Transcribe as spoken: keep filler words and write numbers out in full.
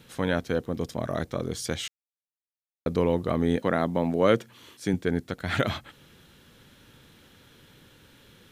Fonyát egyébként ott van rajta az összes dolog, ami korábban volt. Szintén itt akár a